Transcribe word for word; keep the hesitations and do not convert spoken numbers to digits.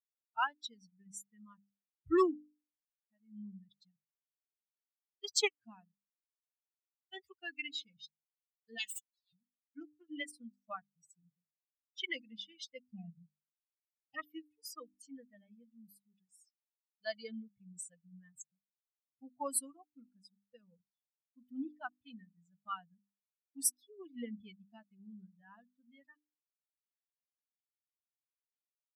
acest blestemat plug care nu mergea. De ce cade? Pentru că greșești. La schimb, lucrurile sunt foarte simple. Cine greșește, cade. Ar fi vrut să obțină de la el un surâs, dar el nu primi să glumească. Cu cozorocul căzut pe ochi, cu tunica plină de zăpadă, cu schiurile împiedicate unul de altul, era